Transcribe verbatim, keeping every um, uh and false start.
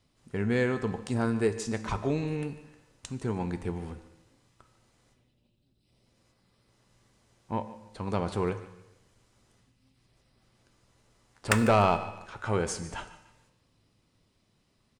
열매로도 먹긴 하는데 진짜 가공 형태로 먹는 게 대부분. 어? 정답 맞춰볼래? 정답 카카오였습니다.